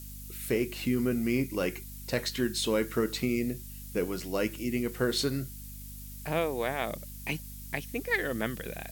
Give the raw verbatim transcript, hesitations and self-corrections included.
fake human meat, like textured soy protein that was like eating a person. Oh, wow. I I think I remember that.